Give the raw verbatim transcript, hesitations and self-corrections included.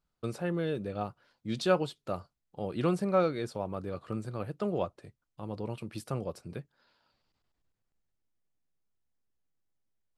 그런 삶을 내가 유지하고 싶다. 어, 이런 생각에서 아마 내가 그런 생각을 했던 것 같아. 아마 너랑 좀 비슷한 것 같은데?